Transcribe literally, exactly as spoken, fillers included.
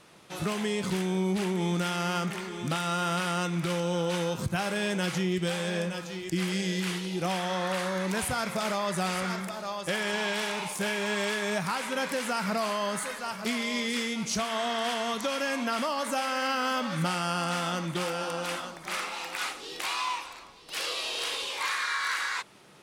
رو میخونم من دختر نجیب ایران سرفرازم، ارث حضرت زهراست این چادر نمازم. من دختر